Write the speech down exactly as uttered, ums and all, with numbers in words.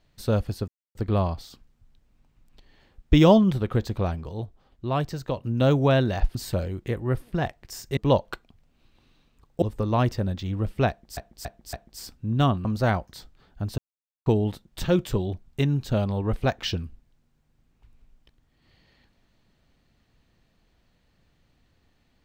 the surface of the glass. Beyond the critical angle, light has got nowhere left, so it reflects in block. All of the light energy reflects, none comes out, and so it's called total internal reflection.